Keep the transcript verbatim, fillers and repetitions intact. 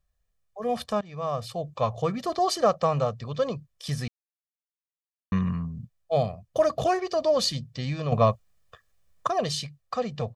このふたりは、そっか、恋人同士だったんだってことに気づいうーん。うん。これ恋人同士っていうのが、かなりしっかりと